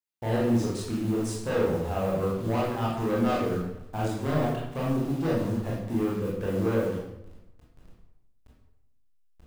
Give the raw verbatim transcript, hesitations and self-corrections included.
Ends of expedience failed, however, one after another, as Grant from the beginning had feared that they would.